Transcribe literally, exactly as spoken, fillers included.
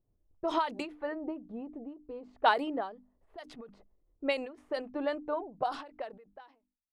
ਤੁਹਾਡੀ ਫ਼ਿਲਮ ਦੇ ਗੀਤ ਦੀ ਪੇਸ਼ਕਾਰੀ ਨਾਲ ਸੱਚਮੁੱਚ ਮੈਨੂੰ ਸੰਤੁਲਨ ਤੋਂ ਬਾਹਰ ਕਰ ਦਿੱਤਾ ਹੈ।